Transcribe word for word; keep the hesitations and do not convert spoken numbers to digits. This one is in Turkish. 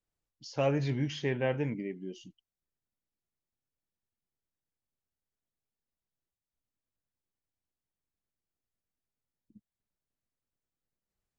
Sadece büyük şehirlerde mi girebiliyorsun?